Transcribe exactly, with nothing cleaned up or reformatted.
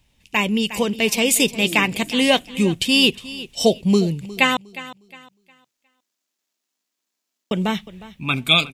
แต่มีคนไปใช้สิทธิ์ในการคัดเลือกอยู่ที่ หกหมื่นเก้าพัน คนป่ะมันก็